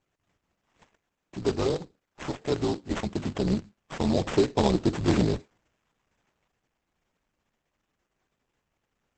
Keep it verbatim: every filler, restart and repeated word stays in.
Tout d'abord, Furtado et son petit ami sont montrés pendant le petit déjeuner.